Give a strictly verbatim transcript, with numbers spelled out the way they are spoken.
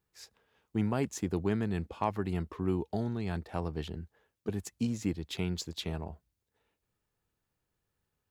We might see the women in poverty in Peru only on television, but it's easy to change the channel.